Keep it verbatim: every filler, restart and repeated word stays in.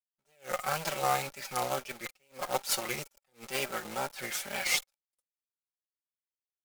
Their underlying technology became obsolete and they were not refreshed.